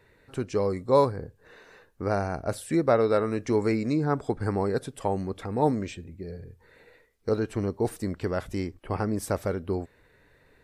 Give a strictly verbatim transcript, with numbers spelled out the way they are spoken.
تو جایگاهه و از سوی برادران جوینی هم خب حمایت تام و تمام میشه دیگه. یادتونه گفتیم که وقتی تو همین سفر دو